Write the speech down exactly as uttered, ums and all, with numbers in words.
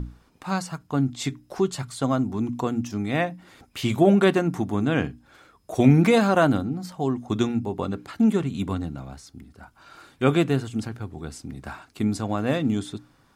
파 사건 직후 작성한 문건 중에 비공개된 부분을 공개하라는 서울고등법원의 판결이 이번에 나왔습니다. 여기에 대해서 좀 살펴보겠습니다. 김성환의 뉴스